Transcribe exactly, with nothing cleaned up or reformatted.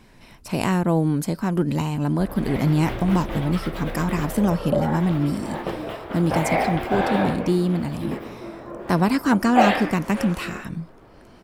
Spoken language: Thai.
ใช้อารมณ์ใช้ความรุนแรงละเมิดคนอื่นอันนี้ต้องบอกเลยว่านี่คือความก้าวร้าวซึ่งเราเห็นเลยว่ามันมีมันมีการใช้คำพูดที่ไม่ดีมันอะไรอย่างเงี้ยแต่ว่าถ้าความก้าวร้าวคือการตั้งคำถาม